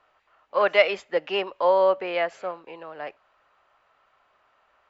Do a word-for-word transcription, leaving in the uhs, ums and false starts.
Oh, that is the game Obeyasom, you know, like